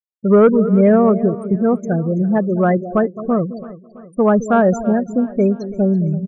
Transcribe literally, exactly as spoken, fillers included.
The road was narrow against the hillside, and he had to ride quite close, so I saw his handsome face plainly.